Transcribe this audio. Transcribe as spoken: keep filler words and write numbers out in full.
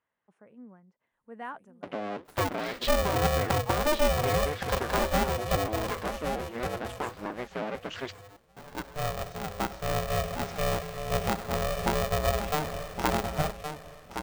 for England without delay.